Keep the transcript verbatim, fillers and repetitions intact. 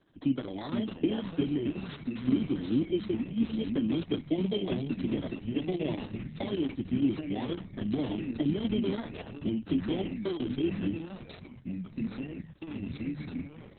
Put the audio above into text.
Keep it alive is the news. Legally is the easiest and most affordable way to get a beautiful lawn. All you have to do is water and mow, and they'll do the rest. In control, early safety.